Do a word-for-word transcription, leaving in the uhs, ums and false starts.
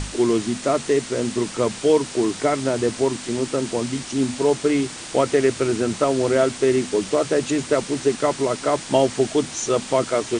periculozitate, pentru că porcul, carnea de porc ținută în condiții improprii, poate reprezenta un real pericol. Toate acestea puse cap la cap m-au făcut să fac asociația.